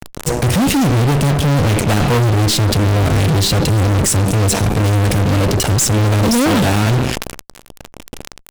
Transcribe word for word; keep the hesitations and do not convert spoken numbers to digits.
If you feel weird at that point, like that boy reached out to me or I reached out to him, like something was happening, like I wanted to tell someone that was yeah. so bad.